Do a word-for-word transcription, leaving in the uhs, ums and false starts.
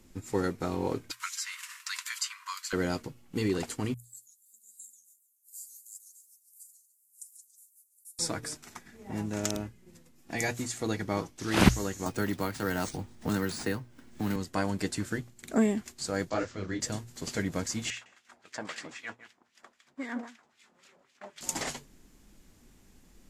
for about like fifteen bucks. I read Apple, maybe like twenty. Sucks. And uh, I got these for like about three for like about thirty bucks. I read Apple when there was a sale, when it was buy one get two free. Oh yeah. So I bought it for the retail, so it's thirty bucks each, ten bucks each. You know? Yeah.